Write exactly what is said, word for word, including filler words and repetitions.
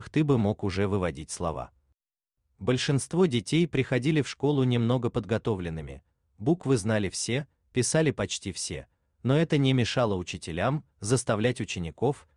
ты бы мог уже выводить слова. Большинство детей приходили в школу немного подготовленными, буквы знали все, писали почти все, но это не мешало учителям заставлять учеников